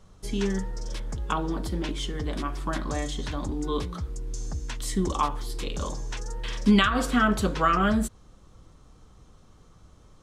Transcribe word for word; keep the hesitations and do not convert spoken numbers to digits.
here, I want to make sure that my front lashes don't look too off scale. Now it's time to bronze.